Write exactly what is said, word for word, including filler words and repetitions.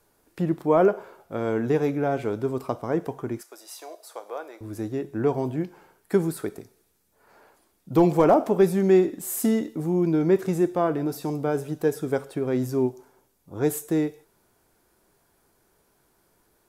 pile poil euh, les réglages de votre appareil pour que l'exposition soit bonne et que vous ayez le rendu que vous souhaitez. Donc voilà, pour résumer, si vous ne maîtrisez pas les notions de base, vitesse, ouverture et I S O, restez